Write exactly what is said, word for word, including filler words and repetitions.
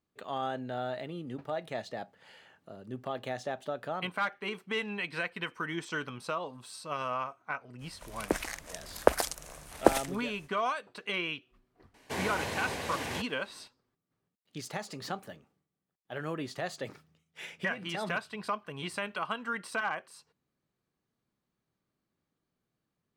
on uh, any new podcast app. Uh, new podcast apps dot com. In fact, they've been executive producer themselves uh, at least once. Yes. Um, we, we got, got a we got a test from Edis. He's testing something. I don't know what he's testing. He yeah, he's testing me. something. He sent one hundred sats.